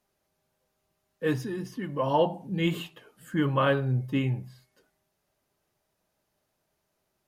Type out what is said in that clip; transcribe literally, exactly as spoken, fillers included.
Es ist überhaupt nicht für meinen Dienst.